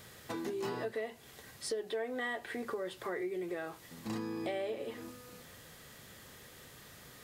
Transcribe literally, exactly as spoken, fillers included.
B. Okay. So during that pre-chorus part, you're gonna go A,